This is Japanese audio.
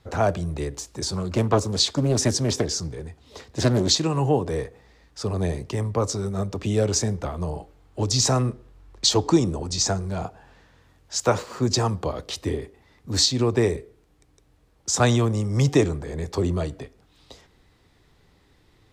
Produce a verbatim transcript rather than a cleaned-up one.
タービンでっつってその原発の仕組みを説明したりするんだよね。でそれね後ろの方でそのね原発なんと ピーアール センターのおじさん職員のおじさんがスタッフジャンパー着て後ろで さん,よ 人見てるんだよね、取り巻いて。